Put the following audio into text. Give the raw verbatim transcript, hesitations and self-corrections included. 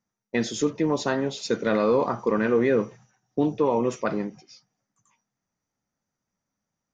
En sus últimos años se trasladó a Coronel Oviedo, junto a unos parientes.